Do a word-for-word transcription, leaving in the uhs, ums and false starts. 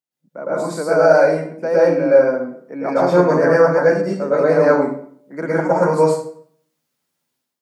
بص بقى ايه، تلاقي ال- الاعشاب المرجانيه والحاجات دي بتبقى باينه قوي، غير البحر المتوسط.